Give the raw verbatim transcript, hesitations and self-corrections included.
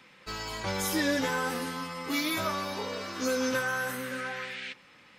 Tonight we own the night.